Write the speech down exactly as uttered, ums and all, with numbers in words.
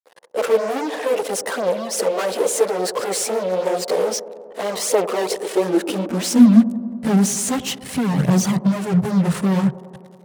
But when men heard of his coming, so mighty a city was Clusium in those days, and so great the fear of King Porsenna, there was such fear as had never been before.